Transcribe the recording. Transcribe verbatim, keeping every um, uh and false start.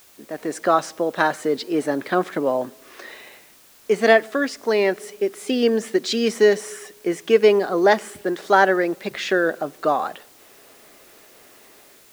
that this gospel passage is uncomfortable is that at first glance it seems that Jesus is giving a less than flattering picture of God.